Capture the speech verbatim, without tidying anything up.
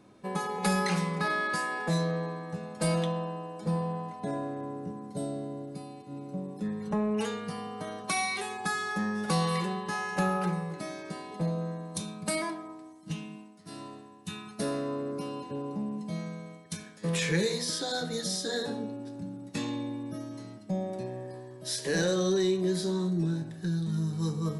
Trace of your scent still lingers on my pillow.